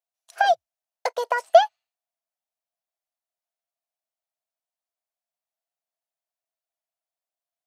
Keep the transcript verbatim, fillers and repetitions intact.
はい、受け取って。